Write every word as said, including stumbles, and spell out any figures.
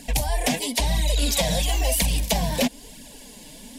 Voy a arrodillar y te doy un besito.